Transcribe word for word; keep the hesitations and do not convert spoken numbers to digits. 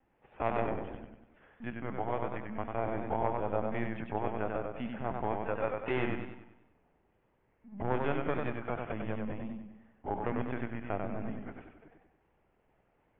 सादा भोजन जिसमें बहुत अधिक मसाले, बहुत ज्यादा मिर्च, बहुत ज्यादा तीखा, बहुत ज्यादा तेल, भोजन पर जिसका संयम नहीं वो ब्रह्मचर्य की साधना नहीं कर सकते।